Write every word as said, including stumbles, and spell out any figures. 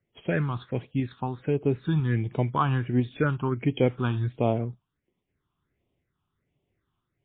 same as for his falsetto singing combined with gentle guitar playing style.